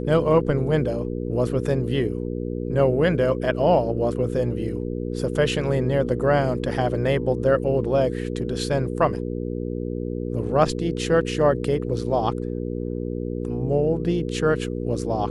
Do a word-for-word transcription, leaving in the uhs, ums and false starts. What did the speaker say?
No open window was within view. No window at all was within view, sufficiently near the ground to have enabled their old legs to descend from it. The rusty churchyard gate was locked. The moldy church was locked.